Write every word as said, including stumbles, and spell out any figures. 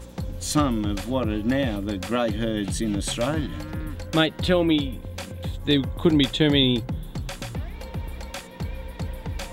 some of what are now the great herds in Australia. Mate, tell me there couldn't be too many